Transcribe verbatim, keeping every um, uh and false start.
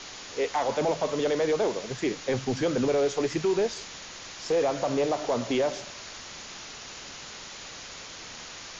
eh, agotemos los cuatro millones y medio de euros. Es decir, en función del número de solicitudes, serán también las cuantías